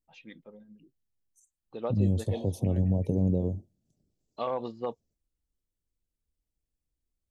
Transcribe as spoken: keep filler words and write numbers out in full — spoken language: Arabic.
عشان يقدروا يعملوا. دلوقتي ايوه الذكاء صح، وفر الاصطناعي عليهم وقت جامد اوي. اه بالظبط.